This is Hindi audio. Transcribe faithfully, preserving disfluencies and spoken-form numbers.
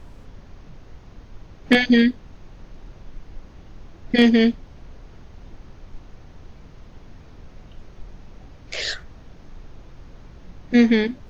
हुँ, हुँ। हुँ, हुँ। हुँ, हुँ।